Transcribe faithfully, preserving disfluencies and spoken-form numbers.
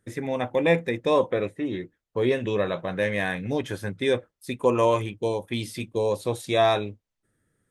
hicimos una colecta y todo, pero sí, fue bien dura la pandemia en muchos sentidos, psicológico, físico, social.